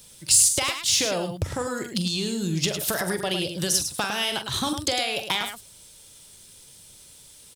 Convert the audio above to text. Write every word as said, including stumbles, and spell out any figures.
stat show per usual for everybody this fine hump day after